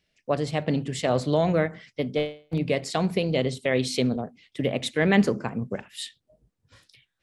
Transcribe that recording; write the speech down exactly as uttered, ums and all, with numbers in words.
what is happening to cells longer, that then you get something that is very similar to the experimental chymographs.